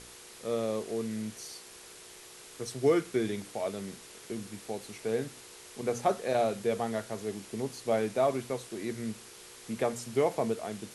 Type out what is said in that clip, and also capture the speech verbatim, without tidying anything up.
äh, und das Worldbuilding vor allem irgendwie vorzustellen. Und das hat er, der Mangaka, sehr gut genutzt, weil dadurch, dass du eben die ganzen Dörfer mit einbeziehst,